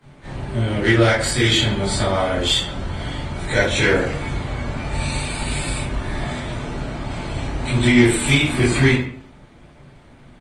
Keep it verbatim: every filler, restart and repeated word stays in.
Uh, relaxation massage. You got your, you can do your feet for three